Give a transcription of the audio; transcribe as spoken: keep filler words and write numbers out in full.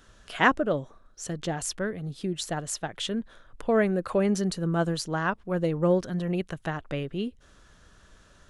"Capital," said Jasper in huge satisfaction, pouring the coins into the mother's lap where they rolled underneath the fat baby.